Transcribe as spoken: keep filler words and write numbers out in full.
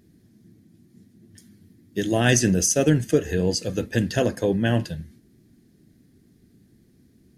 It lies in the southern foothills of the Penteliko Mountain.